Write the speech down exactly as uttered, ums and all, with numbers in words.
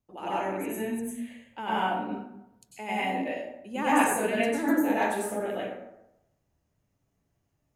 a lot of reasons. Um, and yeah, so then in terms of that, just sort of like